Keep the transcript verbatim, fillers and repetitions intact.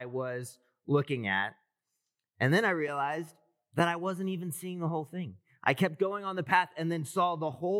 I was looking at. And then I realized that I wasn't even seeing the whole thing. I kept going on the path and then saw the whole